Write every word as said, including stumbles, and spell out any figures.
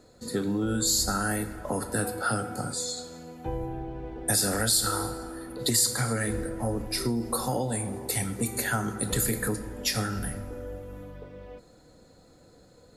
to lose sight of that purpose. As a result, discovering our true calling can become a difficult journey.